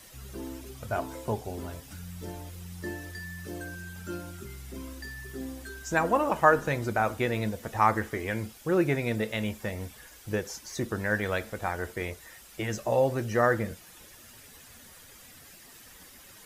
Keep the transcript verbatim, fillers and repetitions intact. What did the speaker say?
about focal length. So now one of the hard things about getting into photography, and really getting into anything that's super nerdy like photography, is all the jargon.